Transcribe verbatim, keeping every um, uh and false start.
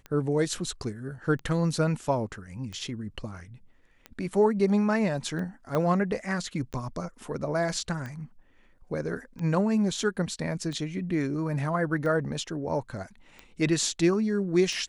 Her voice was clear, her tones unfaltering as she replied, "Before giving my answer, I wanted to ask you, Papa, for the last time, whether, knowing the circumstances as you do and how I regard Mister Walcott, it is still your wish